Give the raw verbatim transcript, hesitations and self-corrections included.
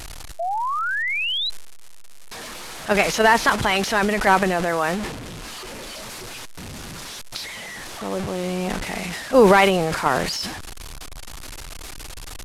Okay, so that's not playing, so I'm going to grab another one. Probably, okay. Ooh, riding in cars.